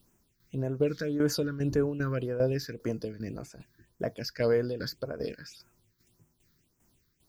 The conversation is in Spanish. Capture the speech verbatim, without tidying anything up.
En Alberta vive solamente una variedad de serpiente venenosa, la cascabel de las praderas.